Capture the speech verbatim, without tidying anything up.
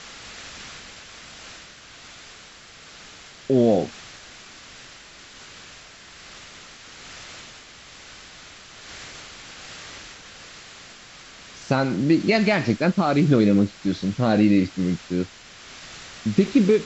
Oo. Sen bir, ya gerçekten tarihle oynamak istiyorsun. Tarihi değiştirmek istiyorsun. Peki